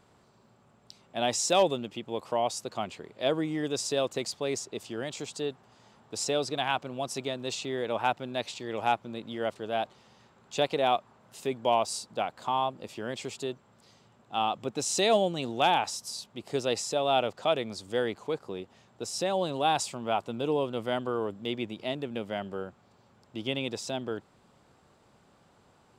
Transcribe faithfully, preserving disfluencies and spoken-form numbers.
And I sell them to people across the country. Every year this sale takes place. If you're interested, the sale is going to happen once again this year. It'll happen next year. It'll happen the year after that. Check it out, fig boss dot com, if you're interested. Uh, but the sale only lasts, because I sell out of cuttings very quickly, the sale only lasts from about the middle of November or maybe the end of November, beginning of December,